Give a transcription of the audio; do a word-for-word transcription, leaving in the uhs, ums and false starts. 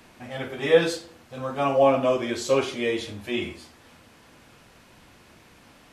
And if it is, then we're going to want to know the association fees.